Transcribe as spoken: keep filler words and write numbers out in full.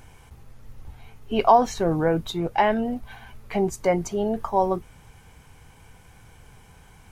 He also wrote to M. Konstantin Kolokoisk.